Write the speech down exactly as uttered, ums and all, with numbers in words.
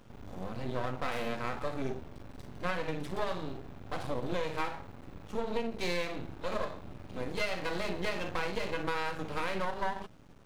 อ๋อถ้าย้อนไปนะครับก็คือน่าจะเป็นช่วงปฐมเลยครับช่วงเล่นเกมแล้วก็เหมือนแย่งกันเล่นแย่งกันไปแย่งกันมาสุดท้ายน้องๆ